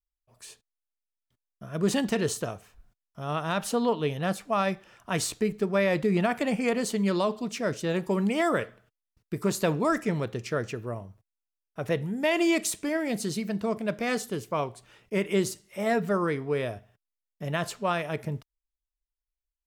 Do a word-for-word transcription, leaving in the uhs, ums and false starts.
I was into this stuff. Uh, absolutely. And that's why I speak the way I do. You're not going to hear this in your local church. They don't go near it because they're working with the Church of Rome. I've had many experiences, even talking to pastors, folks. It is everywhere. And that's why I continue.